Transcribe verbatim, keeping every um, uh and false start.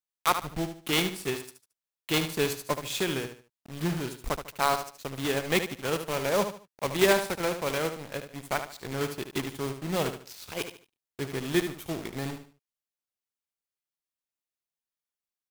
apropos Game Test, Game Test officielle nyhedspodcast, som vi er mægtig glade for at lave. Og vi er så glade for at lave den, at vi faktisk er nået til episode et hundrede og tre. Det bliver lidt utroligt, men